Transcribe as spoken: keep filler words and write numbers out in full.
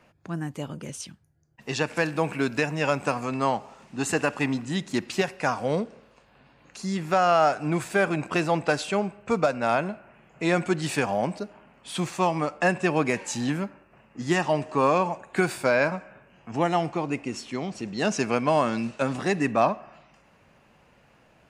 Point d'interrogation. Et j'appelle donc le dernier intervenant de cet après-midi, qui est Pierre Caron, qui va nous faire une présentation peu banale et un peu différente, sous forme interrogative. Hier encore, que faire? Voilà encore des questions. C'est bien, c'est vraiment un, un vrai débat.